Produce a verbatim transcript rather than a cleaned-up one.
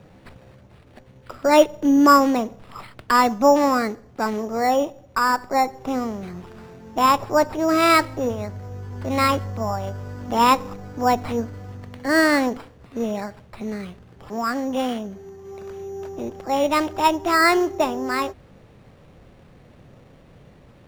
Great moments are born from great opportunities. That's what you have here tonight, boys. That's what you earned here tonight. One game. You play them ten times, they might